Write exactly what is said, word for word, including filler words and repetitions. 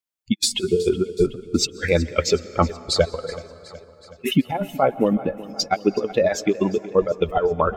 used to the, the, the silver handcuffs of Campus Salary. If you have five more minutes, I would love to ask you a little bit more about the viral marketing